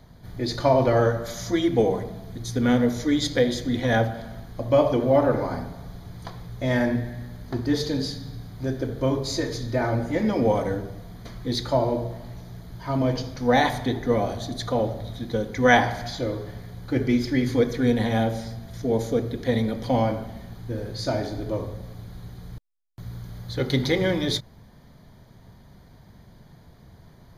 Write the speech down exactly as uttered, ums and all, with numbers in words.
is called our freeboard. It's the amount of free space we have above the water line. And the distance that the boat sits down in the water is called how much draft it draws. It's called the draft. So it could be three foot, three and a half, four foot, depending upon the size of the boat. So continuing this